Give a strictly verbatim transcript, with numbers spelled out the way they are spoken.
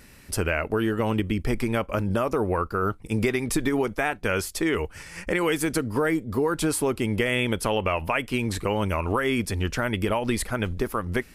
to that, where you're going to be picking up another worker and getting to do what that does too. Anyways, it's a great, gorgeous looking game. It's all about Vikings going on raids, and you're trying to get all these kind of different victories